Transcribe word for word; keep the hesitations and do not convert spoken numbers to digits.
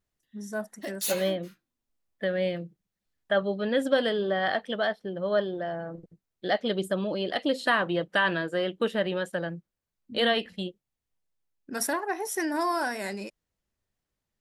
بالظبط كده صح. تمام. تمام. طب وبالنسبة للأكل بقى اللي هو ال- الأكل بيسموه ايه، الأكل الشعبي بتاعنا زي الكشري مثلا، ايه مم. رأيك فيه؟ بصراحة بحس ان هو يعني